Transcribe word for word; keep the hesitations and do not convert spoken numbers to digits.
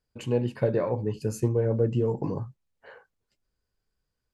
Schnelligkeit ja auch nicht. Das sehen wir ja bei dir auch immer.